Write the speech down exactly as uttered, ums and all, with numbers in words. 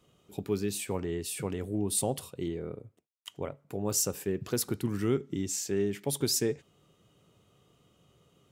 proposé sur les, sur les roues au centre. Et euh, voilà, pour moi, ça fait presque tout le jeu. Et c'est, je pense que c'est